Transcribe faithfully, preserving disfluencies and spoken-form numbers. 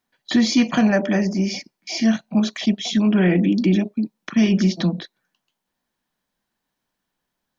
Ceux-ci prennent la place des circonscriptions de la ville déjà préexistantes.